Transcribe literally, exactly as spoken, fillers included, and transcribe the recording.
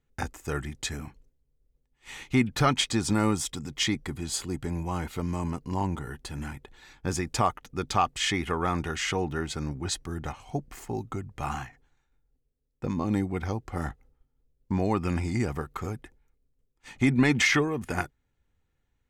at thirty-two. He'd touched his nose to the cheek of his sleeping wife a moment longer tonight, as he tucked the top sheet around her shoulders and whispered a hopeful goodbye. The money would help her, more than he ever could. He'd made sure of that.